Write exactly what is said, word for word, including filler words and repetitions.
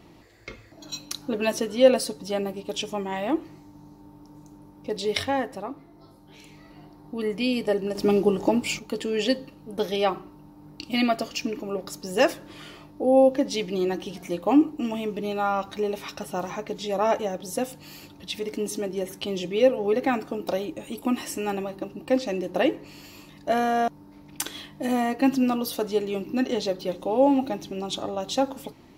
البنات هادي هي لاصوب ديالنا كي كتشوفوا معايا، كتجي خاتره ولذيذه البنات ما نقول لكمش، وكتوجد دغيا يعني ما تاخذش منكم الوقت بزاف، وكتجي بنينه كي قلت لكم. المهم بنينه قليله في حقها صراحه، كتجي رائعه بزاف، كتجي في ديك النسمه ديال الكنجبير. والا كان عندكم طري يكون حسن، انا ما كانش عندي طري. آه آه كنتمنى الوصفه ديال اليوم تنال الاعجاب ديالكم، وكنتمنى ان شاء الله تشاركوا في